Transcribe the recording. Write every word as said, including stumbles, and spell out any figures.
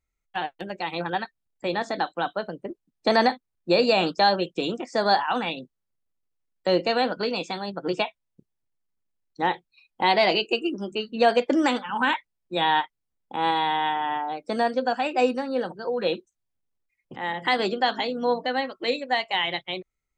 à, chúng ta cài hai phần đó, đó thì nó sẽ độc lập với phần cứng, cho nên đó, dễ dàng cho việc chuyển các server ảo này từ cái vé vật lý này sang cái vật lý khác. Đó. À, đây là cái, cái, cái, cái, cái do cái tính năng ảo hóa, và à, cho nên chúng ta thấy đây nó như là một cái ưu điểm. À, thay vì chúng ta phải mua một cái vé vật lý chúng ta cài đặt hệ